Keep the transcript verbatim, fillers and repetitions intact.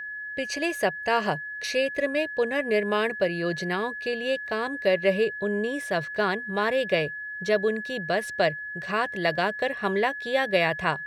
पिछले सप्ताह, क्षेत्र में पुनर्निर्माण परियोजनाओं के लिए काम कर रहे उन्नीस अफ़गान मारे गए, जब उनकी बस पर घात लगाकर हमला किया गया था।